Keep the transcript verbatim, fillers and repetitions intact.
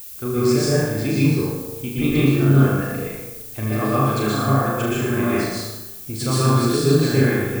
Though he said that his easel, he painted her night that day, and his officer's car at Judge Grant's. He saw his sister staring at